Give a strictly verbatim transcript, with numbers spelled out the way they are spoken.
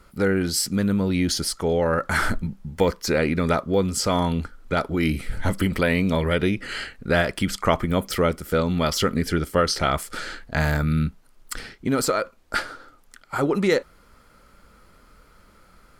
There's minimal use of score, but uh, you know, that one song that we have been playing already that keeps cropping up throughout the film, well, certainly through the first half. Um, you know, so I, I wouldn't be a,